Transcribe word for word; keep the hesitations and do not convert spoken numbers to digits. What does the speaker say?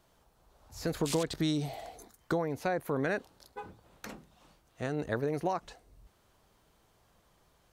since we're going to be going inside for a minute and everything's locked.